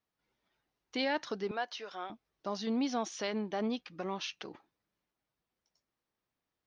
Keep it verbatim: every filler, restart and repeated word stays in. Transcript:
Théâtre des Mathurins dans une mise en scène d'Annick Blancheteau.